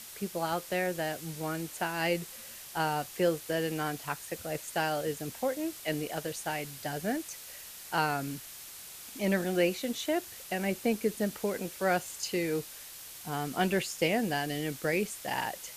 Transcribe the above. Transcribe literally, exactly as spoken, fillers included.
people out there that one side uh, feels that a non-toxic lifestyle is important and the other side doesn't um, in a relationship. And I think it's important for us to um, understand that and embrace that.